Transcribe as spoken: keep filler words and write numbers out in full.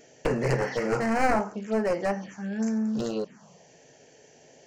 pendejas, ¿no? Ah, before they just... Mm. Mm.